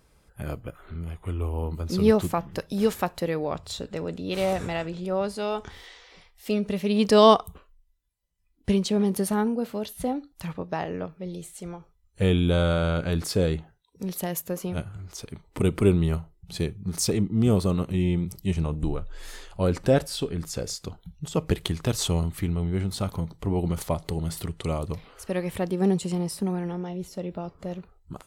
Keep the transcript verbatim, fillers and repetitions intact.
Eh vabbè, quello penso io ho tu... fatto io ho fatto il rewatch, devo dire, meraviglioso. Film preferito Principe Mezzo Sangue, forse, troppo bello, bellissimo. È il è il sei. Il sesto, sì. Eh, il sei. Pure, pure il mio. Sì, il, sei, il mio sono i, io ce ne ho due. Ho il terzo e il sesto. Non so perché il terzo è un film che mi piace un sacco, proprio come è fatto, come è strutturato. Spero che fra di voi non ci sia nessuno che non ha mai visto Harry Potter. Ma